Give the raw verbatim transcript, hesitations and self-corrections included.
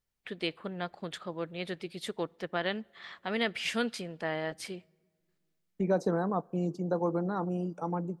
একটু দেখুন না, খোঁজ খবর নিয়ে যদি কিছু করতে পারেন। আমি না ভীষণ চিন্তায় আছি। ঠিক আছে ম্যাম, আপনি চিন্তা করবেন না, আমি আমার দিক